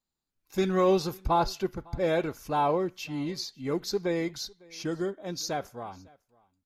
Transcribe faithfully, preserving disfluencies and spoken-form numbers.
Thin rolls of pasta prepared of flour, cheese, yolks of eggs, sugar, and saffron.